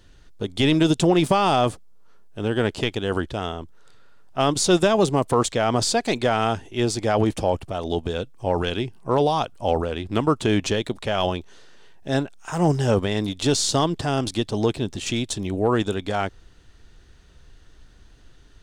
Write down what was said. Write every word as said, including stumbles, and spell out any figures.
But get him to the twenty-five, and they're going to kick it every time. Um, so that was my first guy. My second guy is a guy we've talked about a little bit already, or a lot already. Number two, Jacob Cowing. And I don't know, man, you just sometimes get to looking at the sheets and you worry that a guy